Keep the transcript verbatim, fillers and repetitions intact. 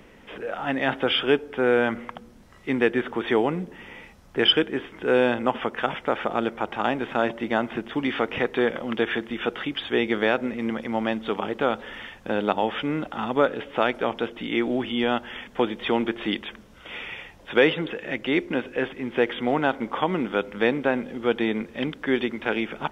Ein erster Schritt äh, in der Diskussion. Der Schritt ist äh, noch verkraftbar für alle Parteien. Das heißt, die ganze Zulieferkette und der, die Vertriebswege werden in, im Moment so weiterlaufen. Äh, Aber es zeigt auch, dass die E U hier Position bezieht. Zu welchem Ergebnis es in sechs Monaten kommen wird, wenn dann über den endgültigen Tarif